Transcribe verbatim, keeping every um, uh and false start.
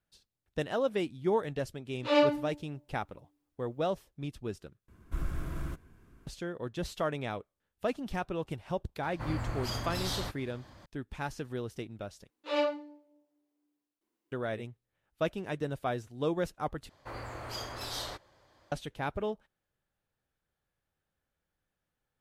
Then elevate your investment game with Viking Capital, where wealth meets wisdom. Or just starting out, Viking Capital can help guide you towards financial freedom through passive real estate investing. Underwriting, Viking identifies low-risk opportunities. Investor capital